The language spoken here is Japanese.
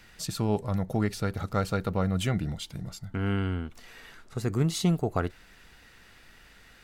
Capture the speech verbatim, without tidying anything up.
思想あの攻撃されて破壊された場合の準備もしていますね。うん、そして軍事侵攻から